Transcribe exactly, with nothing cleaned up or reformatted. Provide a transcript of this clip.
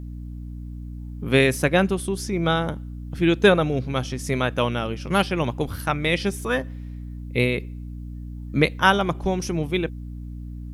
וסגנטוס הוא סיימה אפילו יותר נמוך ממה שסיימה את העונה הראשונה שלו, מקום חמש עשרה, אה, מעל המקום שמוביל